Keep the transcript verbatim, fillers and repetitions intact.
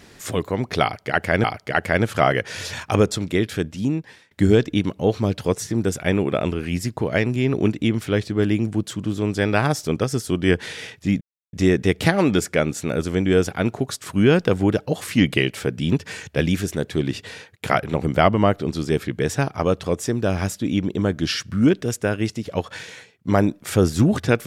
Vollkommen klar, gar keine, gar keine Frage. Aber zum Geldverdienen gehört eben auch mal trotzdem das eine oder andere Risiko eingehen und eben vielleicht überlegen, wozu du so einen Sender hast. Und das ist so der, die, der, der Kern des Ganzen. Also wenn du dir das anguckst, früher, da wurde auch viel Geld verdient. Da lief es natürlich gerade noch im Werbemarkt und so sehr viel besser. Aber trotzdem, da hast du eben immer gespürt, dass da richtig auch man versucht hat,